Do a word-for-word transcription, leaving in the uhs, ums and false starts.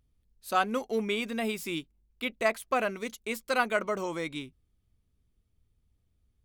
ਸਾਨੂੰ ਉਮੀਦ ਨਹੀਂ ਸੀ ਕਿ ਟੈਕਸ ਭਰਨ ਵਿੱਚ ਇਸ ਤਰ੍ਹਾਂ ਗੜਬੜ ਹੋਵੇਗੀ!